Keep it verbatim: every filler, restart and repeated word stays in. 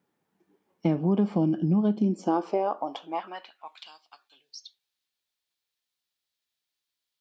Er wurde von Nurettin Zafer und Mehmet Oktav abgelöst.